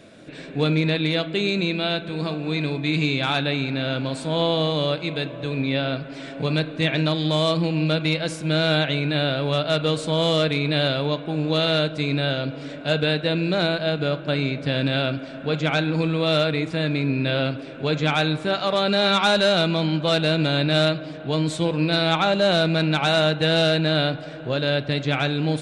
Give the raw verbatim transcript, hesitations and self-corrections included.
ومن اليقين ما تهون به علينا مصائب الدنيا ومتعنا اللهم بأسماعنا وأبصارنا وقواتنا أبدا ما أبقيتنا واجعله الوارث منا واجعل ثأرنا على من ظلمنا وانصرنا على من عادانا ولا تجعل